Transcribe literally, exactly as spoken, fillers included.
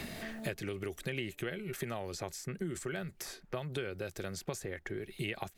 Etterlot Bruckner likevel finalesatsen ufullendt da han døde etter en spasertur i atten